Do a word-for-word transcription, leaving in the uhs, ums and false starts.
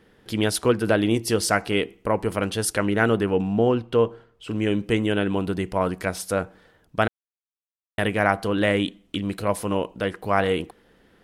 Chi mi ascolta dall'inizio sa che proprio Francesca Milano devo molto sul mio impegno nel mondo dei podcast. Mi ha regalato lei il microfono dal quale